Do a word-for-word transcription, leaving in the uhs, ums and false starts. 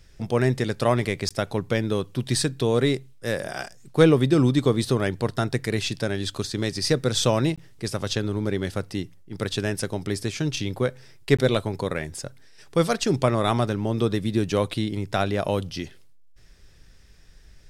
componenti elettroniche che sta colpendo tutti i settori, eh, quello videoludico ha visto una importante crescita negli scorsi mesi, sia per Sony, che sta facendo numeri mai fatti in precedenza con PlayStation cinque, che per la concorrenza. Puoi farci un panorama del mondo dei videogiochi in Italia oggi?